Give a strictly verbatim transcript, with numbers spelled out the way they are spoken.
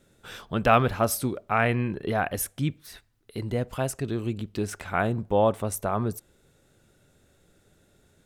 Und damit hast du ein, ja, es gibt, in der Preiskategorie gibt es kein Board, was damit